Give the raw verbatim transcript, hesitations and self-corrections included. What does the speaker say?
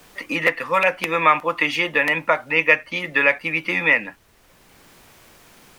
Il est relativement protégé d'un impact négatif de l'activité humaine.